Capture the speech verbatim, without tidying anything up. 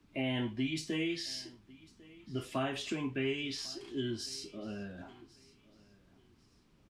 And these days, the five-string bass is uh,